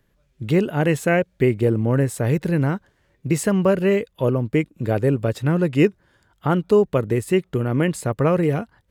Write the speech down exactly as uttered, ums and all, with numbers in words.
ᱜᱮᱞᱟᱨᱮᱥᱟᱭ ᱯᱮᱜᱮᱞ ᱢᱚᱲᱮ ᱥᱟᱹᱦᱤᱛ ᱨᱮᱱᱟᱜ ᱰᱤᱥᱮᱢᱵᱚᱨ ᱨᱮ ᱚᱞᱤᱢᱯᱤᱠ ᱜᱟᱫᱮᱞ ᱵᱟᱪᱷᱱᱟᱣ ᱞᱟᱹᱜᱤᱫ ᱟᱱᱛᱚ ᱯᱨᱟᱫᱮᱥᱤᱠ ᱴᱩᱨᱱᱟᱢᱮᱱᱴ ᱥᱟᱯᱲᱟᱣ ᱨᱮᱭᱟᱜ